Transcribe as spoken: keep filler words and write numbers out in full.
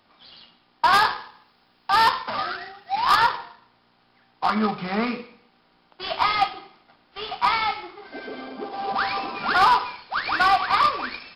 Are you okay? The egg! The egg! Oh, my egg!